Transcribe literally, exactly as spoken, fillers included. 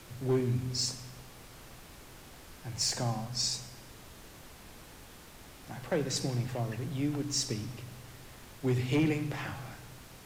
wounds and scars. I pray this morning, Father, that you would speak with healing power